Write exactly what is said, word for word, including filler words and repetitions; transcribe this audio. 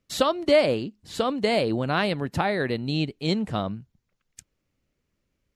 Someday, someday when I am retired and need income,